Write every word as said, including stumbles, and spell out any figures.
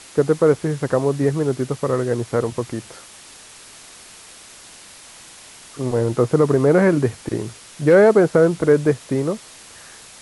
¿Qué te parece si sacamos diez minutitos para organizar un poquito? Bueno, entonces lo primero es el destino. Yo había pensado en tres destinos.